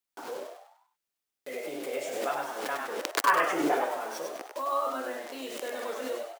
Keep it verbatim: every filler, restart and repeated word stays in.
Es decir, que eso de vamos al campo resulta falso. Oh, me mentiste, no hemos ido.